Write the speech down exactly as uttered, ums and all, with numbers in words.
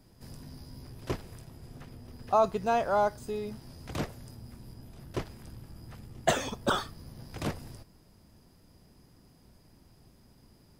Oh, good night, Roxy.